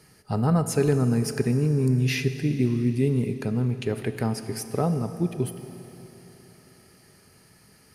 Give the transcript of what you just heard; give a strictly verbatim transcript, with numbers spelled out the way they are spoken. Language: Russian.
Она нацелена на искоренение нищеты и выведение экономики африканских стран на путь устойчивого